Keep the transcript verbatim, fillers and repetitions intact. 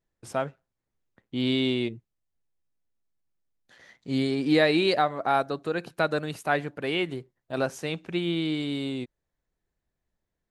sabe? E, e, e aí a, a doutora que tá dando estágio pra ele, ela sempre